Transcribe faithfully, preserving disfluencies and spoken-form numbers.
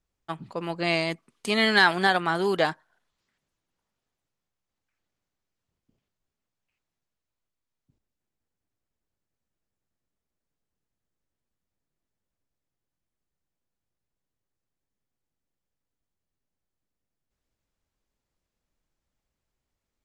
como que tienen una, una armadura.